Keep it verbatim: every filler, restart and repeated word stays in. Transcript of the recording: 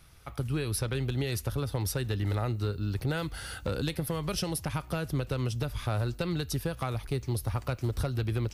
أدوية وسبعين بالمئة يستخلصهم صيدلي من عند الكنام، لكن فما برشا مستحقات ما تمش دفعها. هل تم الاتفاق على حكاية المستحقات المتخلدة بذمة